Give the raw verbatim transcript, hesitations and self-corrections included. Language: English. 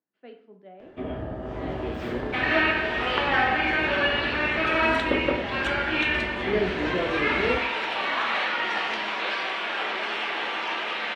fateful day.